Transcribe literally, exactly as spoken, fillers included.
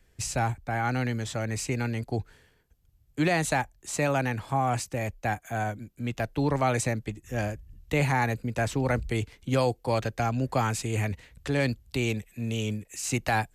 tai anonymisoinnissa siinä on niin kuin yleensä sellainen haaste, että ää, mitä turvallisempi ää, tehdään, että mitä suurempi joukko otetaan mukaan siihen klönttiin, niin sitä